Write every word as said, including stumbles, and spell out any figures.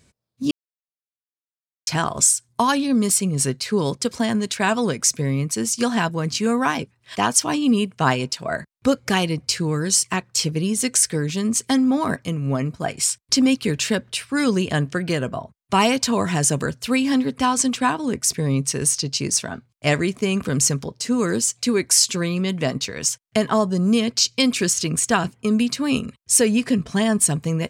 You hotels. All you're missing is a tool to plan the travel experiences you'll have once you arrive. That's why you need Viator. Book guided tours, activities, excursions, and more in one place to make your trip truly unforgettable. Viator has over three hundred thousand travel experiences to choose from. Everything from simple tours to extreme adventures and all the niche, interesting stuff in between. So you can plan something that